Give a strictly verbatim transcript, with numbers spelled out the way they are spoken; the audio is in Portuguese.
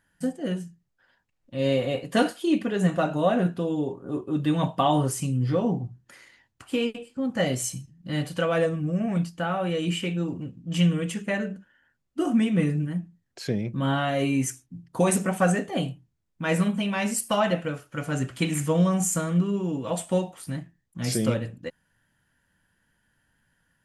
Com certeza. É, é, tanto que, por exemplo, agora eu tô, eu, eu dei uma pausa assim no jogo, porque o que acontece? É, tô trabalhando muito e tal, e aí chega o- de noite eu quero dormir mesmo, né? Sim. Mas coisa pra fazer tem. Mas não tem mais história pra pra fazer, porque eles vão lançando aos poucos, né? A Sim. história.